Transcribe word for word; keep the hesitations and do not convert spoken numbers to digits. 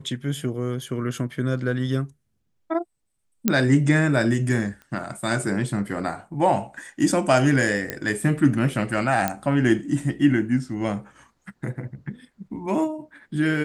petit peu sur, euh, sur le championnat de la Ligue un. La Ligue un, la Ligue un, ah, ça c'est un championnat. Bon, ils sont parmi les, les cinq plus grands championnats, comme il le, il le dit souvent. Bon, je,